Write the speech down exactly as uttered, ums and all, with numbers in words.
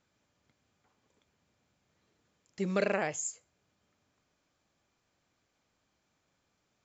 ты мразь